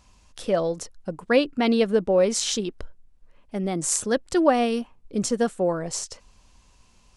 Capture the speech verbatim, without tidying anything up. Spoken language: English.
killed a great many of the boy's sheep, and then slipped away into the forest.